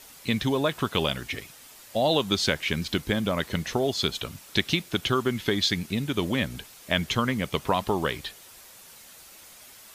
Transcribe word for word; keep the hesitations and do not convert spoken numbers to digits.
into electrical energy. All of the sections depend on a control system to keep the turbine facing into the wind and turning at the proper rate.